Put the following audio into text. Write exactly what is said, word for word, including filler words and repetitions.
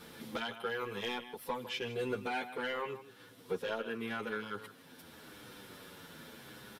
background. The amp will function in the background without any other